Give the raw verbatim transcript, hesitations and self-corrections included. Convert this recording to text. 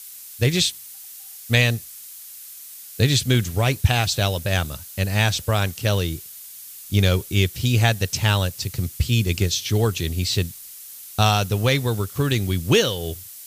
They just, man, they just moved right past Alabama and asked Brian Kelly, you know, if he had the talent to compete against Georgia. And he said, uh, the way we're recruiting, we will,